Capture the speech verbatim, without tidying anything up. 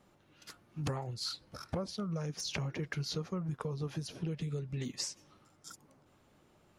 Brown's personal life started to suffer because of his political beliefs.